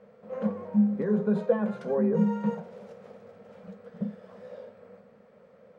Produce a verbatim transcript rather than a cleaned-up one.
Here's the stats for you.